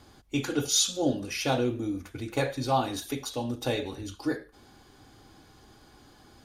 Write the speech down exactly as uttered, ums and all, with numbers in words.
He could have sworn the shadow moved, but he kept his eyes fixed on the table, his grip